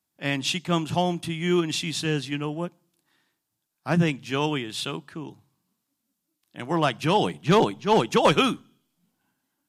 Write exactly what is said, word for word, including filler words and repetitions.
And she comes home to you and she says, you know what? I think Joey is so cool. And we're like, Joey, Joey, Joey, Joey who?